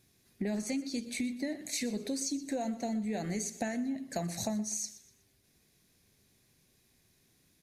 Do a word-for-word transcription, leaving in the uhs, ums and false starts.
Leurs inquiétudes furent aussi peu entendues en Espagne qu'en France.